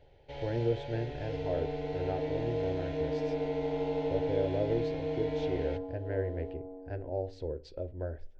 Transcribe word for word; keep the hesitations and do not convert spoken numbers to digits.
For Englishmen at heart are not only monarchists, but they are lovers of good cheer and merrymaking and all sorts of mirth.